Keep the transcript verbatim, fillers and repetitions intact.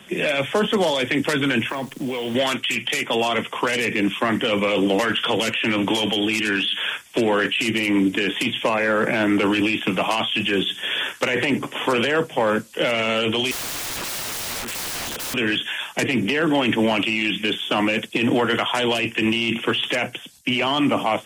Uh, first of all, I think President Trump will want to take a lot of credit in front of a large collection of global leaders for achieving the ceasefire and the release of the hostages. But I think for their part, uh, the leaders, I think they're going to want to use this summit in order to highlight the need for steps beyond the hostages